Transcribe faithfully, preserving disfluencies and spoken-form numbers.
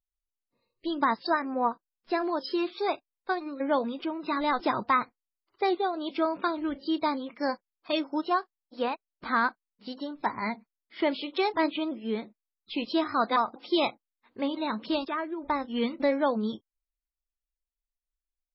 并把蒜末、姜末切碎，放入肉泥中加料搅拌。在肉泥中放入鸡蛋一个、黑胡椒、盐、糖、鸡精粉，顺时针拌均匀。取切好的片，每两片加入拌匀的肉泥。